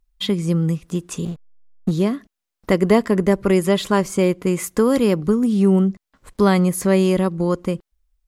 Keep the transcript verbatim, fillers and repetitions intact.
наших земных детей. Я, тогда, когда произошла вся эта история, был юн в плане своей работы